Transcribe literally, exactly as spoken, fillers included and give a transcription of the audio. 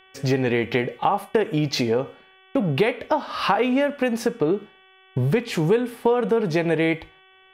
generated after each year to get a higher principal which will further generate